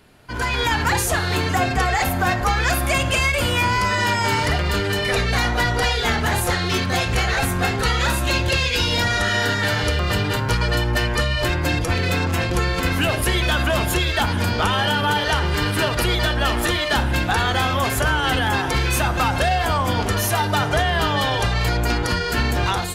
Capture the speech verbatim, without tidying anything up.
Bailaba Samita Caraspa con los que querían. Cantaba, bailaba Samita y Caraspa con los que querían. Florcita, florcita, para bailar. Florcita, florcita, para gozar. Zapateo, zapateo.